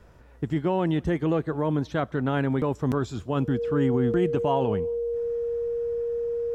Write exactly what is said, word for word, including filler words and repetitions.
If you go and you take a look at Romans chapter nine, and we go from verses one through three, we read the following.